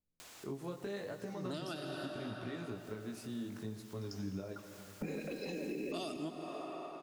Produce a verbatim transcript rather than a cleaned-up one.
Eu vou até, até mandar um mensagem é... aqui pra empresa pra ver se tem disponibilidade. Ó, oh,